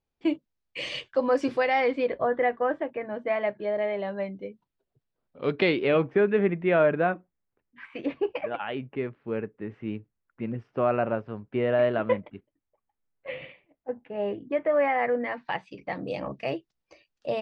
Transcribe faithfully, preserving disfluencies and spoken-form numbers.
Como si fuera a decir otra cosa que no sea la piedra de la mente. Ok, eh, opción definitiva, ¿verdad? Sí. Ay, qué fuerte, sí. Tienes toda la razón. Piedra de la mente. Ok, yo te voy a dar una fácil también, ¿ok?